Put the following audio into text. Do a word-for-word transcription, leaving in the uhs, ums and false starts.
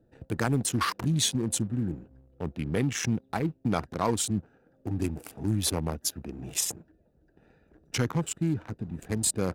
begannen zu sprießen und zu blühen, und die Menschen eilten nach draußen, um den Frühsommer zu genießen. Tschaikowski hatte die Fenster